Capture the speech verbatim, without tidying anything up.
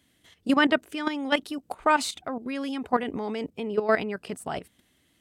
You end up feeling like you crushed a really important moment in your and your kid's life.